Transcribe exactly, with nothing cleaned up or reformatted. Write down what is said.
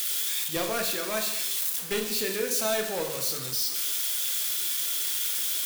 yavaş yavaş betişelere sahip olmasınız.